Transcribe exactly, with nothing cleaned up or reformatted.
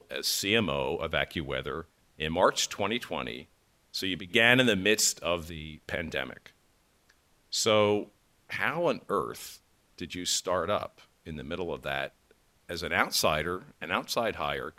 as C M O of AccuWeather in March twenty twenty. So you began in the midst of the pandemic. So how on earth did you start up in the middle of that as an outsider, an outside hire,